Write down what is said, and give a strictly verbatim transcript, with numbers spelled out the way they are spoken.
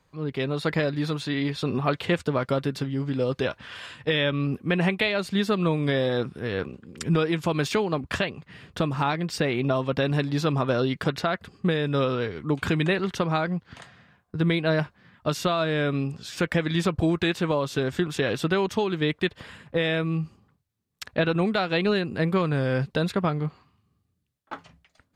igen, og så kan jeg ligesom sige, sådan, hold kæft, det var et godt interview, vi lavede der. Øhm, men han gav os ligesom nogle, øh, øh, noget information omkring Tom Hagen-sagen, og hvordan han ligesom har været i kontakt med noget, øh, nogle kriminelle, Tom Hagen. Det mener jeg. Og så, øh, så kan vi ligesom bruge det til vores øh, filmserie, så det er utrolig vigtigt. Øh, er der nogen, der har ringet ind angående øh, Danskerbanko?